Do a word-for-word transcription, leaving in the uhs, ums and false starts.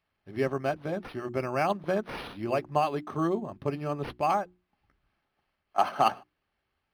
Have you ever met Vince? You ever been around Vince? You like Motley Crue? I'm putting you on the spot. Uh-huh.